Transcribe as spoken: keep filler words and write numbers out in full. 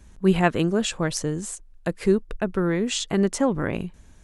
We have English horses, a coupe, a barouche, and a tilbury.